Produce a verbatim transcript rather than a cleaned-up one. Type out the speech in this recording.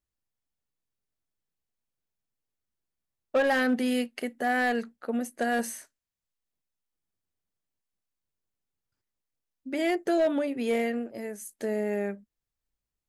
Hola Andy, ¿qué tal? ¿Cómo estás? Bien, todo muy bien. Este,